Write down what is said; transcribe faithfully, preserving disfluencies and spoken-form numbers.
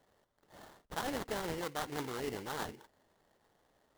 I was down here about number eight or nine.